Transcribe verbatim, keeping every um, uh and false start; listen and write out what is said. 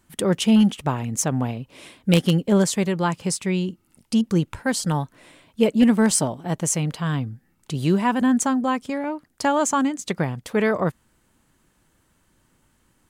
or changed by in some way, making illustrated Black history deeply personal, yet universal at the same time. Do you have an unsung Black hero? Tell us on Instagram, Twitter, or